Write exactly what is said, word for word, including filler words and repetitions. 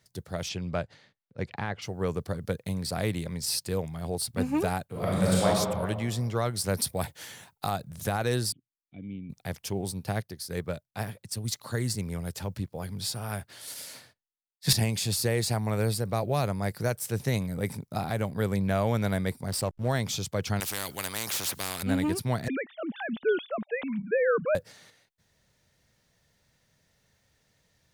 depression, but like actual real depression, but anxiety. I mean, still my whole, but mm-hmm. that, I mean, that's why I started using drugs. That's why, uh, that is, I mean, I have tools and tactics today, but I, it's always crazy to me when I tell people, like, I'm just, uh, just anxious days, have one of those. About what? I'm like, that's the thing. Like, I don't really know. And then I make myself more anxious by trying to figure out what I'm anxious about. And then mm-hmm. it gets more. And like, sometimes there's something there, but